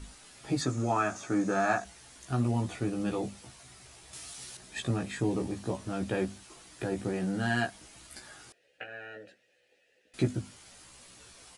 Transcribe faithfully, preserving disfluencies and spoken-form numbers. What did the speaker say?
piece of wire through there and the one through the middle, just to make sure that we've got no debris in there, and give the